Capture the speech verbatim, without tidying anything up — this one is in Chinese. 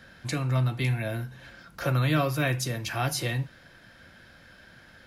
症状的病人可能要在检查前